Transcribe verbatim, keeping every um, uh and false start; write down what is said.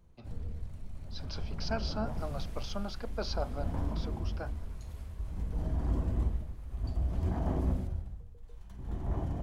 sense fixar-se en les persones que passaven al seu costat.